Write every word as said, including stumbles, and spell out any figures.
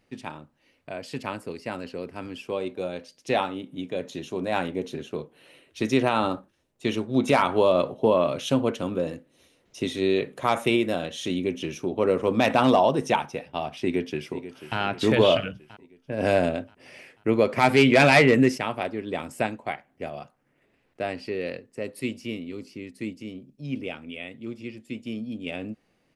市场，呃，市场走向的时候，他们说一个这样一一个指数，那样一个指数，实际上就是物价或或生活成本。其实咖啡呢是一个指数，或者说麦当劳的价钱啊是一个指数啊。如果呃，如果咖啡原来人的想法就是两三块，知道吧？但是在最近，尤其是最近一两年，尤其是最近一年。